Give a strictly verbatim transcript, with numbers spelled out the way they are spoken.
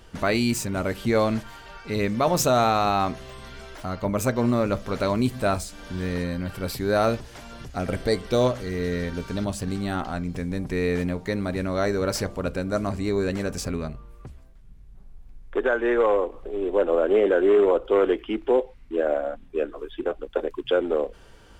el país, en la región. Eh, vamos a, a conversar con uno de los protagonistas de nuestra ciudad al respecto. Eh, lo tenemos en línea al intendente de Neuquén, Mariano Gaido. Gracias por atendernos. Diego y Daniela te saludan. ¿Qué tal, Diego? Y bueno, Daniela, Diego, a todo el equipo y a, y a los vecinos que nos están escuchando.